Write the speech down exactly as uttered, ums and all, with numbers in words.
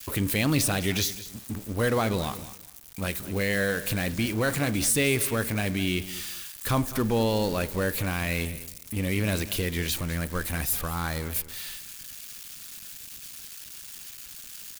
broken family side, you're just, where do I belong? Like, where can I be, where can I be safe? Where can I be comfortable? Like, where can I, you know, even as a kid, you're just wondering, like, where can I thrive?